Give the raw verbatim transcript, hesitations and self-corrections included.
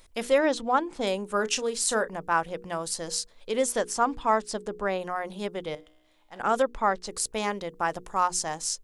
If there is one thing virtually certain about hypnosis, it is that some parts of the brain are inhibited and other parts expanded by the process.